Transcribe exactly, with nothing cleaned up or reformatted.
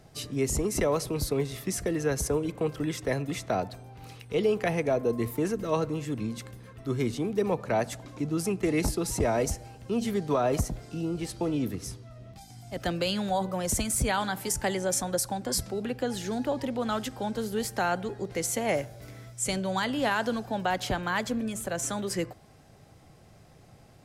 e essencial às funções de fiscalização e controle externo do Estado. Ele é encarregado da defesa da ordem jurídica, do regime democrático e dos interesses sociais, individuais e indisponíveis. É também um órgão essencial na fiscalização das contas públicas junto ao Tribunal de Contas do Estado, o T C E, sendo um aliado no combate à má administração dos recursos